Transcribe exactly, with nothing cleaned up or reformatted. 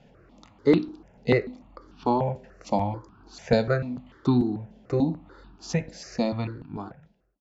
eight eight four four seven two two six seven one.